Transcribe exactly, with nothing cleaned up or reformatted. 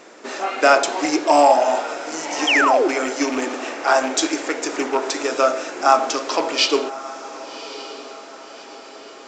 that we are, you know, we are human, and to effectively work together um, to accomplish the